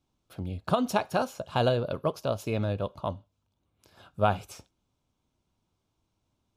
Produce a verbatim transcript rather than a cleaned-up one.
from you. Contact us at hello at rockstar c m o dot com. Right.